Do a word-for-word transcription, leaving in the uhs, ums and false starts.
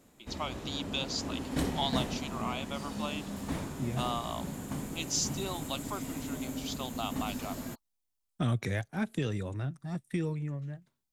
It's probably the best like online shooter I have ever played. Yeah. Um, it's still like first-person shooter games are still not my genre. Okay, I feel you on that. I feel you on that.